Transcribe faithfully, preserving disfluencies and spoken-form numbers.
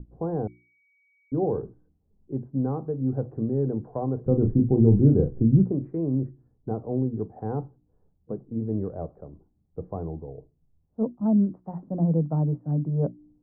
plan, yours. It's not that you have committed and promised other people you'll do this. So you can change not only your path, but even your outcome, the final goal. So I'm fascinated by this idea